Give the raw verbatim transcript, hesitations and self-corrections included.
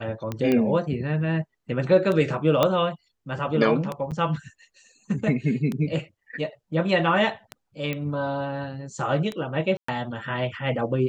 À, còn chơi Ừ, gỗ thì nó, nó thì mình có cái việc thọc vô lỗ thôi, mà thọc vô lỗ mình đúng. thọc còn xong. Em, dạ, giống như anh nói á, em ờ, sợ nhất là mấy cái phà mà hai hai đầu bi